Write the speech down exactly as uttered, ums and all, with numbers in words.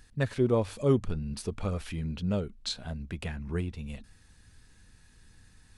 Nekhludoff opened the perfumed note and began reading it.